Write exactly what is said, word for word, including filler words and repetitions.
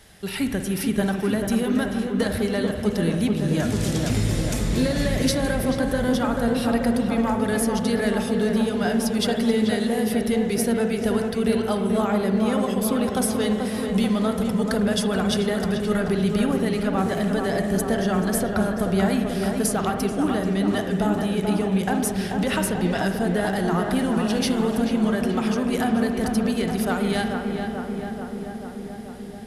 الحيطة في تنقلاتهم داخل القطر الليبي. للإشارة فقد تراجعت الحركة بمعبر سجدير الحدودي يوم أمس بشكل لافت بسبب توتر الأوضاع الأمنية وحصول قصف بمناطق بوكماش والعجلات بالتراب الليبي، وذلك بعد أن بدأت تسترجع نسقها الطبيعي في الساعات الأولى من بعد يوم أمس، بحسب ما أفاد العقيد بالجيش الوطني مراد المحجوب آمر الترتيبية الدفاعية